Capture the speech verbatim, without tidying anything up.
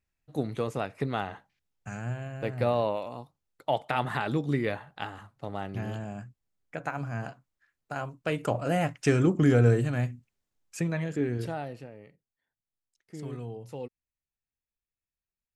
กลุ่มโจรสลัดขึ้นมาอ่แล้วาก็ออกตามหาลูกเรืออ่าประมาณอ่านี้ก็ตามหาตามไปเกาะแรกเจอลูกเรือเลยใช่ไหมซึ่งนั่นก็คือใช่ใช่คือโซโลโซ